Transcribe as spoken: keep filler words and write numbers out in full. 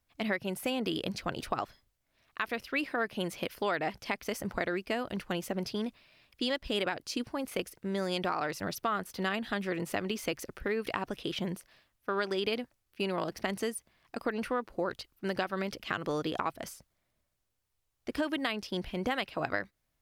and Hurricane Sandy in twenty twelve. After three hurricanes hit Florida, Texas, and Puerto Rico in twenty seventeen, FEMA paid about two point six million dollars in response to nine hundred seventy-six approved applications for related funeral expenses, according to a report from the Government Accountability Office. The COVID nineteen pandemic, however,